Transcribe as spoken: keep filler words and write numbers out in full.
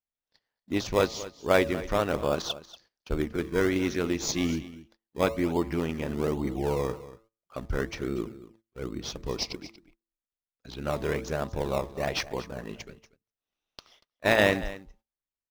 This was right in front of us, so we could very easily see what we were doing and where we were compared to where we're supposed to be. As another example of dashboard management. And